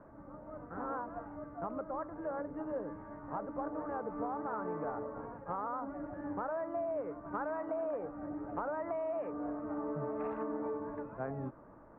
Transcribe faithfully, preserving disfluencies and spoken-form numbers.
நம்ம தோட்டத்துல விளைஞ்சது அது பறக்க முடியாது. போமா நீங்க. மரவள்ளி மரவள்ளி மரவள்ளி